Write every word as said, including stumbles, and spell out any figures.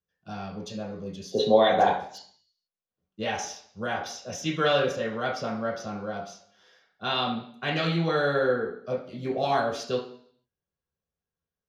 uh, which inevitably just Just more at adds up. bats. Yes, reps. As Steve Borrelli would say, reps on reps on reps. Um, I know you were, uh, you are still